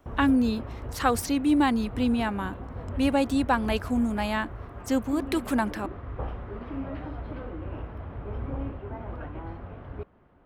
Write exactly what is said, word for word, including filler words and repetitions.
आंनि सावस्रि बीमानि प्रिमियामा बेबायदि बांनायखौ नुनाया जोबोद दुखु नांथाव।